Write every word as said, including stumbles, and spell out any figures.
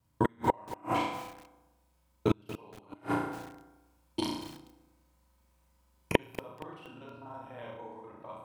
requirement to the soul winner. If a person does not have over about